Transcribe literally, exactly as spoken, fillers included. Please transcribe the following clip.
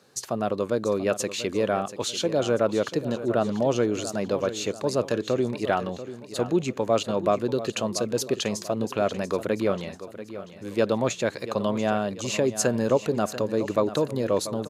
Bezpieczeństwa Narodowego Jacek Siewiera ostrzega, że radioaktywny uran może już znajdować się poza terytorium Iranu, co budzi poważne obawy dotyczące bezpieczeństwa nuklearnego w regionie. W wiadomościach Ekonomia dzisiaj ceny ropy naftowej gwałtownie rosną